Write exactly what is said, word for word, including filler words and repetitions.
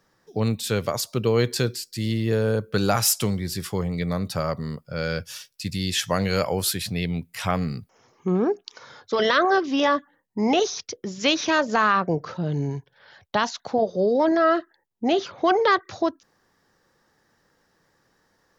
Und äh, was bedeutet die äh, Belastung, die Sie vorhin genannt haben, äh, die die Schwangere auf sich nehmen kann? Hm. Solange wir nicht sicher sagen können, dass Corona nicht hundert Prozent